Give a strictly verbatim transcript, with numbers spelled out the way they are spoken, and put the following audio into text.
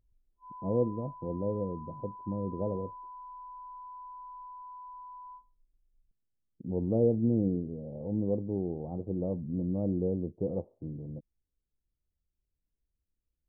اه والله والله بحط ميه غلا برضه. والله يا ابني، امي برضو عارف اللي هو من النوع اللي هي اللي بتقرف.